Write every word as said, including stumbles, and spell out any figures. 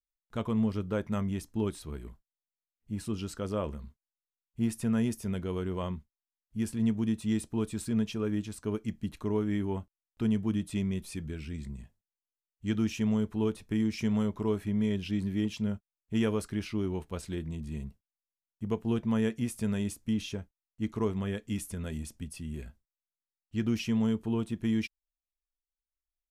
Как он может дать нам есть плоть свою?» Иисус же сказал им: «Истинно, истинно говорю вам, если не будете есть плоти Сына Человеческого и пить крови Его, то не будете иметь в себе жизни. Едущий мою плоть, пьющий мою кровь имеет жизнь вечную, и я воскрешу его в последний день. Ибо плоть моя истинно есть пища, и кровь моя истинно есть питье. Едущий мою плоть и пьющий